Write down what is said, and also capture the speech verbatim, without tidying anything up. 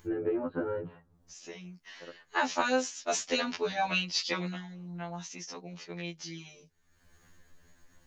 É bem emocionante. Sim. Ah, faz, faz tempo realmente que eu não, não assisto algum filme de